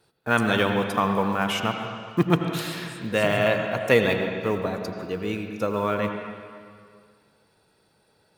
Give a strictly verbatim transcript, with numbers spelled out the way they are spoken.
Nem nagyon volt hangom másnap, de hát tényleg próbáltuk ugye végigdalolni.